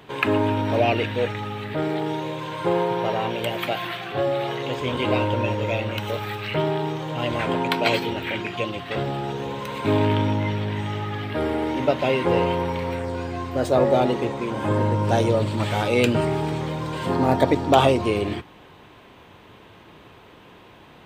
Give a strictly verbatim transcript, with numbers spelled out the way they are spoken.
kawali ko. Marami yata. Kasi hindi lang ito may gaya nito. May mga kapitbahay din akong bigyan nito. Iba tayo tayo. Nasa ugali Pilipino. Tayo ang kumakain. Mga kapitbahay din.